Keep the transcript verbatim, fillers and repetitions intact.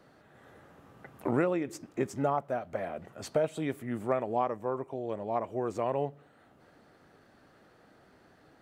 Really, it's, it's not that bad, especially if you've run a lot of vertical and a lot of horizontal.